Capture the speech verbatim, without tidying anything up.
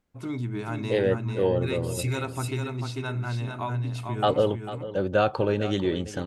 Anlattığım gibi hani Evet, hani doğru direkt doğru. sigara paketinin içinden hani al Al, içmiyorum. alıp tabii daha kolayına geliyor insan.